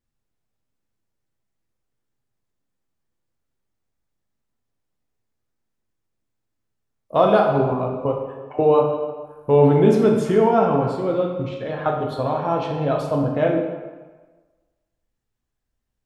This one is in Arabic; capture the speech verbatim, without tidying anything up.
اه لا، هو هو هو هو بالنسبه لسيوه، هو سيوه دوت مش لاي حد بصراحه، عشان هي اصلا مكان.